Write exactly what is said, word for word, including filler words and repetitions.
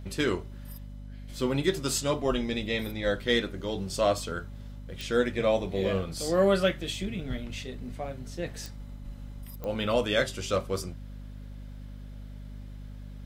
too. So when you get to the snowboarding minigame in the arcade at the Golden Saucer, make sure to get all the balloons. Yeah. So where was like the shooting range shit in five and six? Well, I mean, all the extra stuff wasn't